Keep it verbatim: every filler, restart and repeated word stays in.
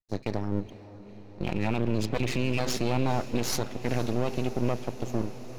زي كده عندي. يعني أنا بالنسبة لي في ناس ياما لسه فاكرها دلوقتي دي كلها بخط فول.